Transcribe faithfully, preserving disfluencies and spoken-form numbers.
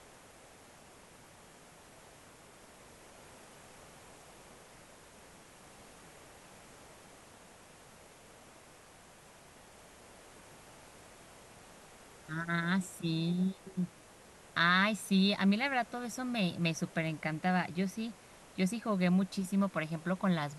Ah, sí. Ay, sí, a mí la verdad todo eso me, me súper encantaba. Yo sí, yo sí jugué muchísimo, por ejemplo, con las